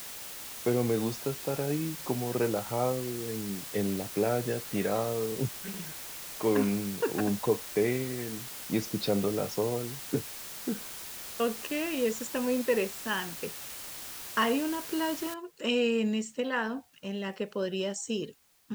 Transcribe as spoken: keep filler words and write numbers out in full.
pero me gusta estar ahí como relajado en, en la playa, tirado, con un cóctel y escuchando la sol. Ok, eso está muy interesante. Hay una playa eh, en este lado en la que podrías ir.